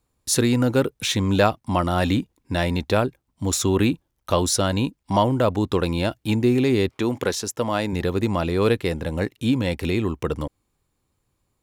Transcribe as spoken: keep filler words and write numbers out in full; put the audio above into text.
Srinagar, Shimla, Manali, Nainital, Mussoorie, Kausani, mount Abu തുടങ്ങിയ ഇന്ത്യയിലെ ഏറ്റവും പ്രശസ്തമായ നിരവധി മലയോര കേന്ദ്രങ്ങൾ ഈ മേഖലയിൽ ഉൾപ്പെടുന്നു.